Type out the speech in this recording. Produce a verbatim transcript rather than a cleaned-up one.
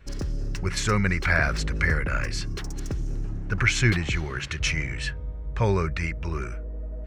With so many paths to paradise, the pursuit is yours to choose. Polo Deep Blue.